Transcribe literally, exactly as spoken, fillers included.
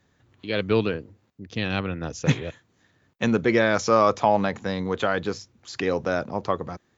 You got to build it. You can't have it in that set yet. And the big ass uh, tall neck thing, which I just scaled that. I'll talk about it.